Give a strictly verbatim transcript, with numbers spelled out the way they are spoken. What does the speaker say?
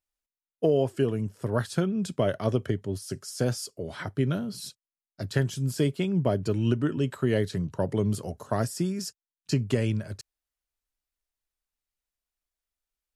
or feeling threatened by other people's success or happiness, attention-seeking by deliberately creating problems or crises to gain attention.